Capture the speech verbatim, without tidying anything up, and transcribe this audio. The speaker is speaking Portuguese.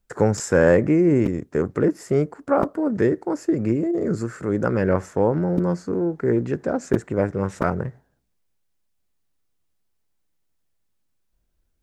consegue ter o Play cinco para poder conseguir usufruir da melhor forma o nosso querido G T A seis que vai lançar, né?